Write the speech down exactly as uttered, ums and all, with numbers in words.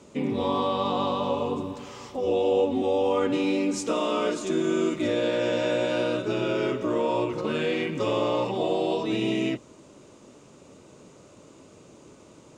Love, oh morning stars together proclaim the